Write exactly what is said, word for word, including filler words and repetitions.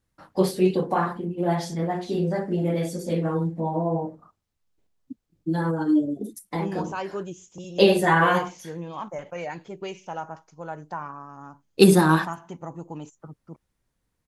costruito parti diverse della chiesa, quindi adesso sembra un po' una, Un ecco, mosaico di stili esatto, diversi, ognuno. Vabbè, poi è anche questa la particolarità della esatto. parte proprio come struttura.